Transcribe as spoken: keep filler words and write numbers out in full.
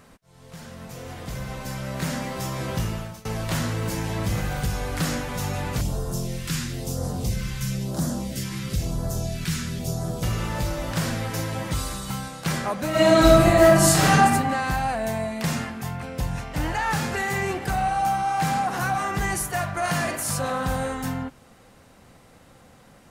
I've been looking at the stars tonight, and I think, oh, how I miss that bright sun.